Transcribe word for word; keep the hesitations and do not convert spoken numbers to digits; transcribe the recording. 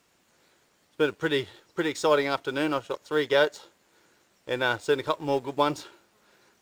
It's been a pretty pretty exciting afternoon. I've shot three goats and uh, seen a couple more good ones.